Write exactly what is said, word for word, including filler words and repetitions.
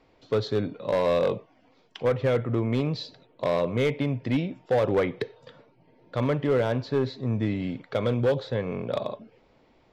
puzzle, uh, what you have to do means uh, mate in three for white. Comment your answers in the comment box and uh,